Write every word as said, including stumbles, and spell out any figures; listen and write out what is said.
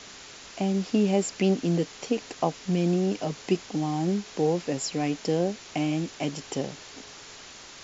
and he has been in the thick of many a big one both as writer and editor